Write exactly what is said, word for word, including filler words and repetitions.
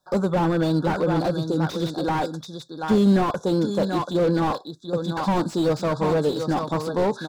other brown women, black women, everything, to just be like, do not think that if you're not, if you can't see yourself already, it's not possible.